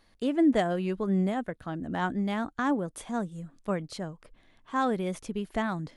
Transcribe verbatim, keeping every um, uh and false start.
Even though you will never climb the mountain now, I will tell you, for a joke, how it is to be found.